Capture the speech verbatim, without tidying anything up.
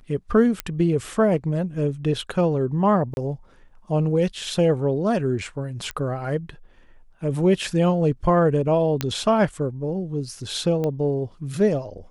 It proved to be a fragment of discolored marble on which several letters were inscribed, of which the only part at all decipherable was the syllable vil.